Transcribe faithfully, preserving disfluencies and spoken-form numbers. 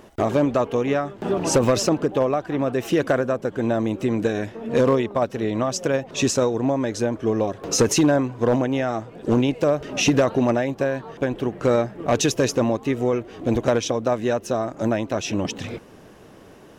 Avem datoria să vărsăm câte o lacrimă de fiecare dată când ne amintim de eroii patriei noastre și să urmăm exemplul lor. Să ținem România unită și de acum înainte, pentru că acesta este motivul pentru care și-au dat viața înaintașii noștri.